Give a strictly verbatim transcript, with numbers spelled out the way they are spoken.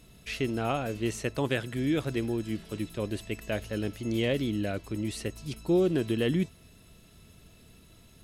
Sheena avait cette envergure des mots du producteur de spectacle Alain Pignel. Il a connu cette icône de la lutte